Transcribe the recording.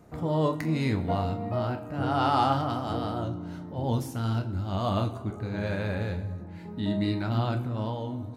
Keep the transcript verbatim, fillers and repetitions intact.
時はまた幼くて意味など